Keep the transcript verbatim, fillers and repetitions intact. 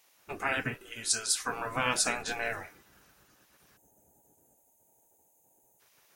and prohibit users from reverse engineering.